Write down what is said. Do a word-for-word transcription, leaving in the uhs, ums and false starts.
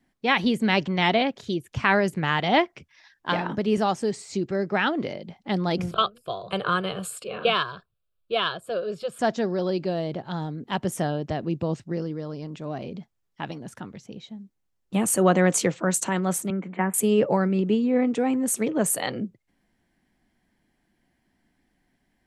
Yeah, he's magnetic. He's charismatic. Yeah. Um, but he's also super grounded and like thoughtful and honest. Yeah. Yeah. Yeah. So it was just such a really good um, episode that we both really, really enjoyed having this conversation. Yeah. So whether it's your first time listening to Jessie or maybe you're enjoying this re-listen,